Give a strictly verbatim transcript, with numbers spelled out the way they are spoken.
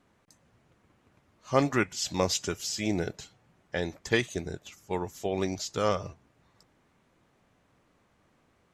Hundreds must have seen it and taken it for a falling star.